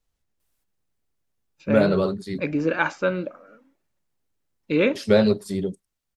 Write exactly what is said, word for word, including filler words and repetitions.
اشمعنى فاهم. بقى الجزيرة؟ الجزيرة أحسن. إيه؟ اشمعنى الجزيرة؟